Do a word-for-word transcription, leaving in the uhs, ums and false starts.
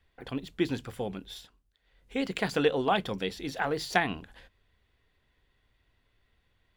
on its business performance. Here to cast a little light on this is Alice Tsang,